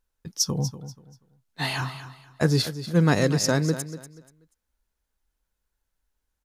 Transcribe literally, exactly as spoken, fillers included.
Mit so. Naja, also ich will mal ehrlich sein, mit